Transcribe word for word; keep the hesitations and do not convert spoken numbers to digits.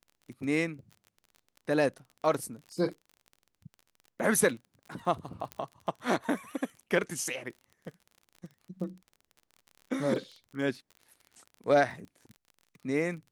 اتنين تلاتة. ارسنال. ست. رحيم سلم. كارت السحري. ماشي ماشي. واحد اتنين